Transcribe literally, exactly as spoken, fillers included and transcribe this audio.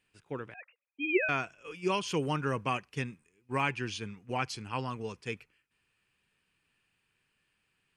as quarterback. Yeah, you also wonder about can Rodgers and Watson, how long will it take